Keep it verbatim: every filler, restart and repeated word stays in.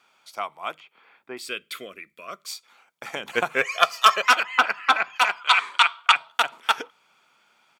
asked how much. They said twenty bucks. And I